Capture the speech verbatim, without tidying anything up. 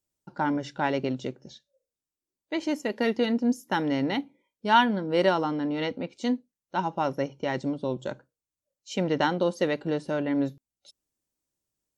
karmaşık hale gelecektir. beş S ve kalite yönetim sistemlerine yarının veri alanlarını yönetmek için daha fazla ihtiyacımız olacak. Şimdiden dosya ve klasörlerimizi